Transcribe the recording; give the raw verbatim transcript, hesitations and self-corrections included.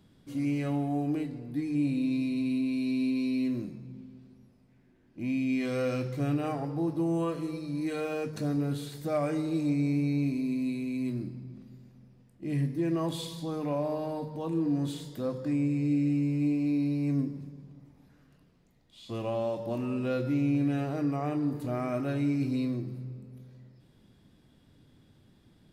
يوم الدين إياك نعبد وإياك نستعين اهدنا الصراط المستقيم صراط الذين أنعمت عليهم